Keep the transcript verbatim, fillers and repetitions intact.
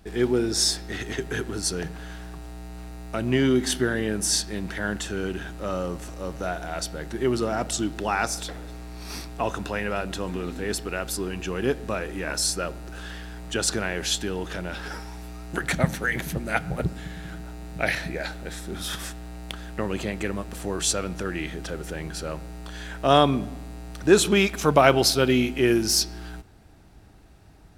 It was it, it was a a new experience in parenthood of of that aspect. It was an absolute blast. I'll complain about it until I'm blue in the face, but absolutely enjoyed it. But yes, that Jessica and I are still kind of recovering from that one. I yeah, it was, normally can't get them up before seven thirty type of thing. So um, this week for Bible study is